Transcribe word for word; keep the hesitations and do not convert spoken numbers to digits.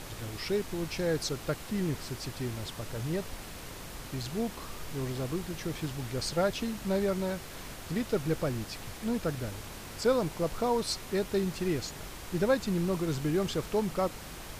для ушей получается. Тактильных соцсетей у нас пока нет. Facebook, я уже забыл для чего. Facebook для срачей, наверное. Twitter для политики, ну и так далее. В целом, Clubhouse это интересно. И давайте немного разберемся в том, как